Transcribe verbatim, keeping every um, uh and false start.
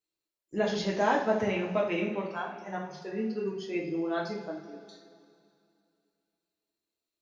La societat va tenir un paper important en la posterior introducció de tribunals infantils.